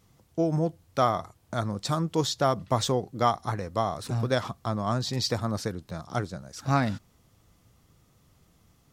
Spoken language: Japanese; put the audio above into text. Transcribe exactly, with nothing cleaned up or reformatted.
を持ったあのちゃんとした場所があればそこであの安心して話せるってのはあるじゃないですか、はい、